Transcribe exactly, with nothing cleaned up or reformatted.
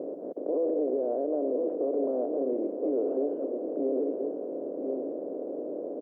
Πρόκειται για ένα μυθιστόρημα ενηλικίωσης.